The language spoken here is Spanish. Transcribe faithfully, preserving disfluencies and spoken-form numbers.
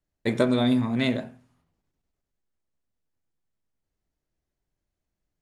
afectando de la misma manera.